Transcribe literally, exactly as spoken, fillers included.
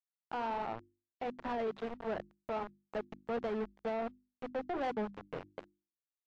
uh, encouraging words from the people that you love, it's also very motivating.